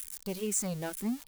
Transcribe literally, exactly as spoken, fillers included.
Did he say nothing?